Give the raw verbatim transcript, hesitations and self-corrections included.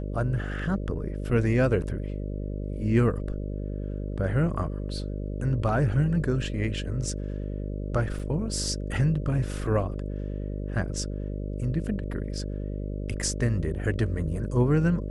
Unhappily for the other three, Europe, by her arms and by her negotiations, by force and by fraud, has, in different degrees, extended her dominion over them